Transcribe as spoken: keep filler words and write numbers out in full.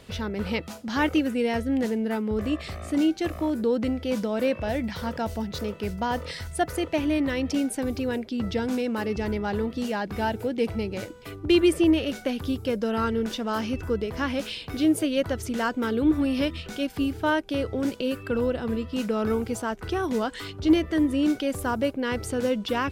शामिल हैं। भारतीय वज़ीर आज़म नरेंद्र मोदी शनिचर को दो दिन के दौरे पर ढाका पहुंचने के बाद सबसे पहले उन्नीस सौ इकहत्तर की जंग में मारे जाने वालों की यादगार को देखने गए। बीबीसी ने एक तहकीक के दौरान उन शवाहिद को देखा है जिनसे ये तफसीलात मालूम हुई हैं कि फीफा के उन एक करोड़ अमरीकी डॉलरों के साथ क्या हुआ जिन्हें तंजीम के साबिक नायब सदर जैक